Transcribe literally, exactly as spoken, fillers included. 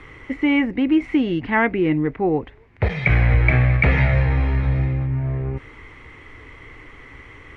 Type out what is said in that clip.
This is B B C Caribbean Report.